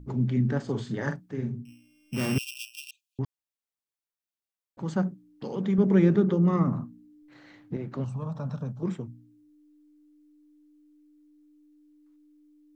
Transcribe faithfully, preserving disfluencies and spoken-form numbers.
con quién te asociaste. Ya hay cosas, todo tipo de proyectos toma, eh, consume bastantes recursos.